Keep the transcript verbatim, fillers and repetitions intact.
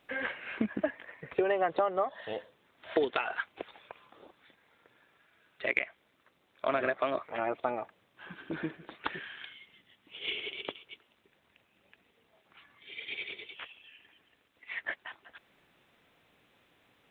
Si un enganchón, ¿no? Sí. Putada. Cheque. ¿O no que les pongo? No, les pongo.